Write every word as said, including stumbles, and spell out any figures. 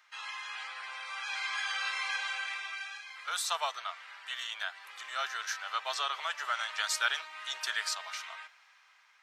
Öz savadına, biliyinə, dünya görüşünə və bacarığına güvənən gənclərin intellekt savaşına.